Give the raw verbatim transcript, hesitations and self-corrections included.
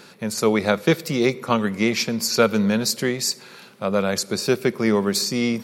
And so we have fifty-eight congregations, seven ministries uh, that I specifically oversee.